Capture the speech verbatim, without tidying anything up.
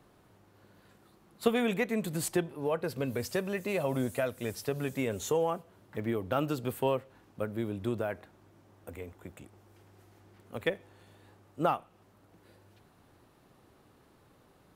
So we will get into the what is meant by stability, how do you calculate stability and so on. Maybe you've done this before, but we will do that again quickly. Okay? Now,